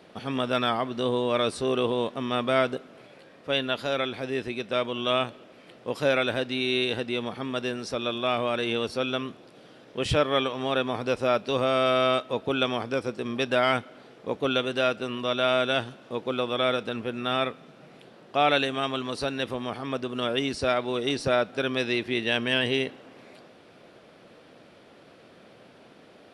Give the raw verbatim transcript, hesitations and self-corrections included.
محمدا عبده ورسوله أما بعد فإن خير الحديث كتاب الله وخير الهدي هدي محمد صلى الله عليه وسلم وشر الأمور محدثاتها وكل محدثة بدعة وكل بدعة ضلالة وكل ضلالة في النار. قال الإمام المصنف محمد بن عيسى أبو عيسى الترمذي في جامعه: